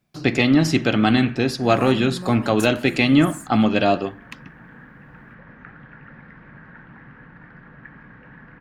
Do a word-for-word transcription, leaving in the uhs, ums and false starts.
Pequeñas y permanentes o arroyos con caudal pequeño a moderado.